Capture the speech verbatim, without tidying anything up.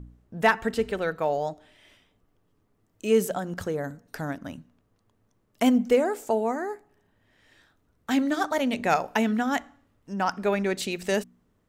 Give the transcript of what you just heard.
that particular goal is unclear currently. And therefore, I'm not letting it go. I am not not going to achieve this.